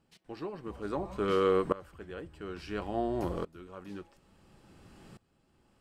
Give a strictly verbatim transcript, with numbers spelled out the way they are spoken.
Bonjour, je me présente, euh, bah, Frédéric, euh, gérant euh, de Gravelines Optique.